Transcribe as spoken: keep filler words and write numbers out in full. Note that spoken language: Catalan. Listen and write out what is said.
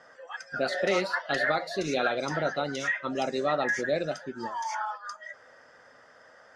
Després es va exiliar a la Gran Bretanya amb l'arribada al poder de Hitler.